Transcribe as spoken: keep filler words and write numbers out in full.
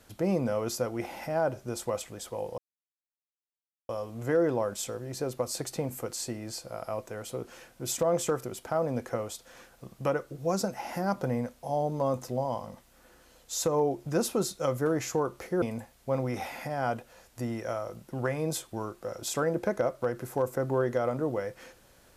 Being, though, is that we had this westerly swell, a very large surf. He says about sixteen foot seas uh, out there. So it was strong surf that was pounding the coast, but it wasn't happening all month long. So this was a very short period when we had the uh, rains were uh, starting to pick up right before February got underway.